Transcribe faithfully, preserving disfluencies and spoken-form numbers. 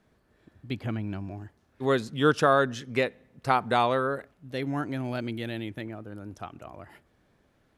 becoming no more. Was your charge get top dollar? They weren't going to let me get anything other than top dollar.